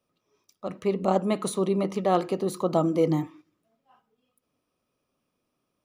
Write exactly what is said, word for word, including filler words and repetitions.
और फिर बाद में कसूरी मेथी डाल के तो इसको दम देना है।